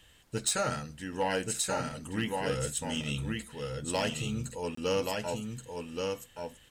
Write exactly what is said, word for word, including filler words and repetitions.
The term derived the term from Greek words meaning Greek words liking or love liking of, or love of